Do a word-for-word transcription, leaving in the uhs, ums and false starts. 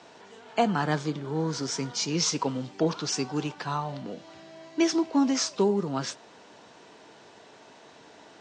É maravilhoso sentir-se como um porto seguro e calmo, mesmo quando estouram as